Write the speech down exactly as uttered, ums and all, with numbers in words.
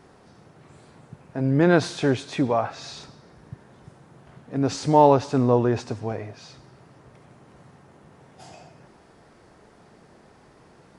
and ministers to us in the smallest and lowliest of ways.